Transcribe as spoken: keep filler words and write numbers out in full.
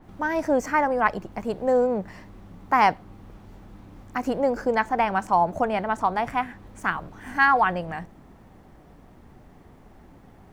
ไม่คือใช่เรามีเวลาอีกอาทิตย์นึงแต่อาทิตย์หนึ่งคือนักแสดงมาซ้อมคนนี้มาซ้อมได้แค่สามห้าวันเองนะ